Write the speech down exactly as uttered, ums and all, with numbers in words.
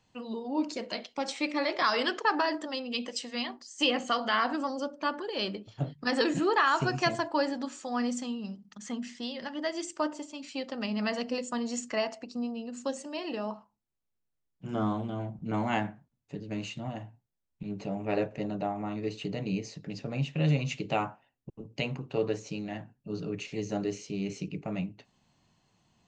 Look, até que pode ficar legal. E no trabalho também ninguém tá te vendo. Se é saudável, vamos optar por ele. Mas eu jurava Sim, que essa sim. coisa do fone sem, sem fio, na verdade esse pode ser sem fio também, né? Mas aquele fone discreto, pequenininho, fosse melhor. Não, não, não é. Infelizmente não é. Então vale a pena dar uma investida nisso, principalmente pra gente que tá o tempo todo assim, né, us- utilizando esse, esse equipamento.